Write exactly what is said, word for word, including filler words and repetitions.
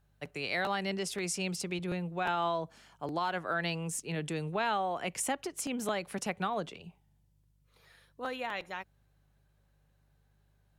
Like the airline industry seems to be doing well, a lot of earnings, you know, doing well, except it seems like for technology. Well, yeah, exactly.